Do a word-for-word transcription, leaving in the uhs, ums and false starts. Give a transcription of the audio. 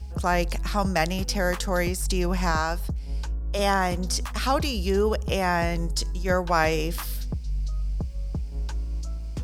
Like, how many territories do you have? And how do you and your wife